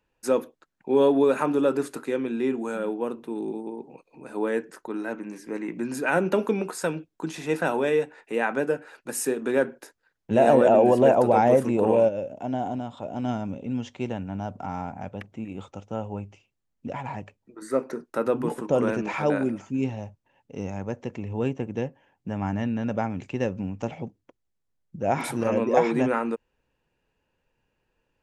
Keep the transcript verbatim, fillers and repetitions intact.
بالظبط. و- والحمد لله ضفت قيام الليل و- وبرضه هوايات كلها بالنسبة لي، بالنسبة انت ممكن ممكن ما تكونش شايفها هواية، هي عبادة، بس بجد هي لا هواية آه، بالنسبة والله لي او التدبر في عادي هو. القرآن. انا انا خ- انا ايه المشكله ان انا ابقى عبادتي اخترتها هوايتي؟ دي احلى حاجه. بالظبط، التدبر في النقطه اللي القرآن تتحول حاجة. فيها آه، عبادتك لهوايتك ده، ده معناه ان انا بعمل كده بمنتهى الحب. ده سبحان احلى، دي الله، ودي من احلى. عند